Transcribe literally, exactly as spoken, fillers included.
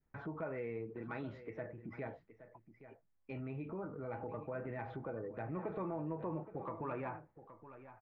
azúcar de- del maíz, que es artificial. En México la Coca-Cola tiene azúcar de verdad. No que tomo, no tomo Coca-Cola ya,